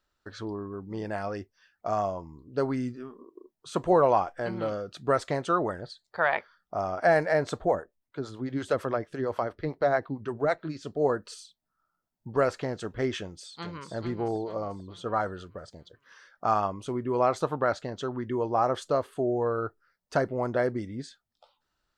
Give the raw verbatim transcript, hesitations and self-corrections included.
so we're me and Allie, um, that we support a lot, and mm-hmm. uh, it's breast cancer awareness. Correct. Uh, and and support, because we do stuff for like three oh five Pinkback, who directly supports breast cancer patients mm-hmm. and people, mm-hmm. um, survivors of breast cancer. Um, so we do a lot of stuff for breast cancer. We do a lot of stuff for type one diabetes.